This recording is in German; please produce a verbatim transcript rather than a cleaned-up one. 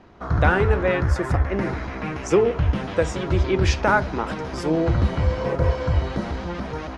deine Welt zu verändern. So, dass sie dich eben stark macht. So